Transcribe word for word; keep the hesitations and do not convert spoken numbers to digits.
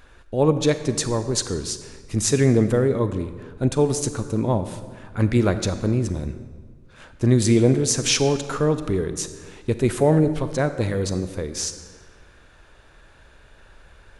All objected to our whiskers, considering them very ugly, and told us to cut them off and be like Japanese men. The New Zealanders have short, curled beards, yet they formerly plucked out the hairs on the face.